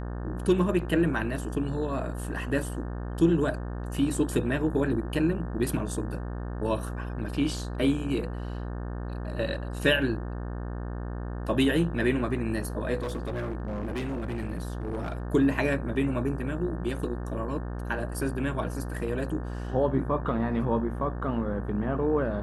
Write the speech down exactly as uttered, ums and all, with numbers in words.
طول ما هو بيتكلم مع الناس وطول ما هو في الاحداث طول الوقت في صوت في دماغه هو اللي بيتكلم وبيسمع الصوت ده. هو مفيش اي فعل طبيعي ما بينه وما بين الناس او اي تواصل طبيعي ما بينه وما بين الناس. هو كل حاجه ما بينه وما بين دماغه بياخد القرارات على اساس دماغه على اساس تخيلاته. هو بيفكر يعني هو بيفكر في دماغه